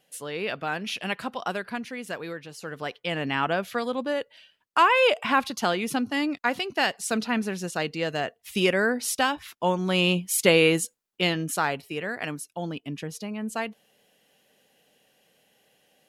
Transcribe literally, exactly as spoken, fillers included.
a bunch, and a couple other countries that we were just sort of like in and out of for a little bit. I have to tell you something. I think that sometimes there's this idea that theater stuff only stays inside theater, and it was only interesting inside.